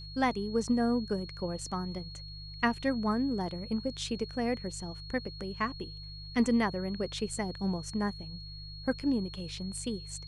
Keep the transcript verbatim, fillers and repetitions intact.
Letty was no good correspondent. After one letter in which she declared herself perfectly happy, and another in which she said almost nothing, her communication ceased.